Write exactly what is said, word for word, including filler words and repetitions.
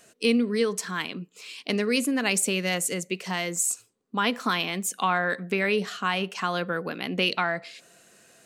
in real time. And the reason that I say this is because my clients are very high caliber women. They are